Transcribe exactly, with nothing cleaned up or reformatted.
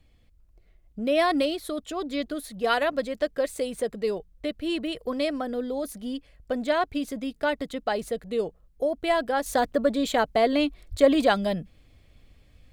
नेहा नेईं सोचो जे तुस ञारां बजे तक्कर सेई सकदे ओ ते फ्ही बी उ'नें मनोलोस गी पंजाह् फीसदी घट्ट च पाई सकदे ओ, ओह् भ्यागा सत्त बजे शा पैह्‌लें चली जाङन।